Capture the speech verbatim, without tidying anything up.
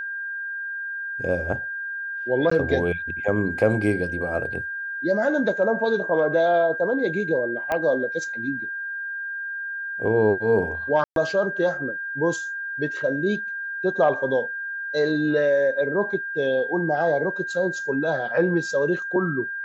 ياه. والله طب بجد. ودي كام كام جيجا دي بقى على كده؟ يا معلم ده كلام فاضي، ده خم- ده تمانية جيجا ولا حاجه ولا تسعة جيجا. اوه اوه. وعلى شرط يا احمد، بص بتخليك تطلع الفضاء. ال- الروكت، قول معايا، الروكت ساينس كلها، علم الصواريخ كله